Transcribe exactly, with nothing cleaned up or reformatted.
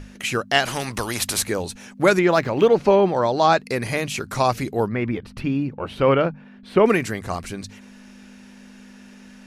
your at-home barista skills. Whether you like a little foam or a lot, enhance your coffee, or maybe it's tea or soda. So many drink options.